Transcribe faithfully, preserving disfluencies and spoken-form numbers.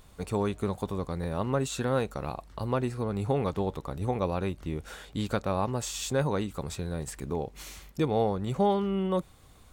教育のこととかねあんまり知らないから、あんまりその日本がどうとか日本が悪いっていう言い方はあんましない方がいいかもしれないんですけど、でも日本の